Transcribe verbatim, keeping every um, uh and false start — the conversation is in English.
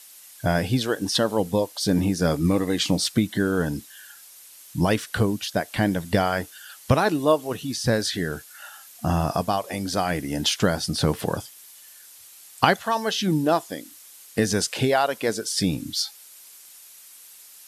Uh, he's written several books, and he's a motivational speaker and life coach, that kind of guy. But I love what he says here uh, about anxiety and stress and so forth. I promise you nothing is as chaotic as it seems.